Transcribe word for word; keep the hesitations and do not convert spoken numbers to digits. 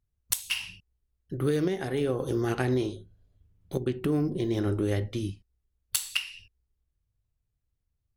Dwe me aryo I makani obitum I neno dwe adi.